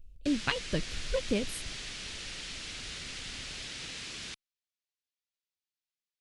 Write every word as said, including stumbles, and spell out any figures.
Invite the crickets?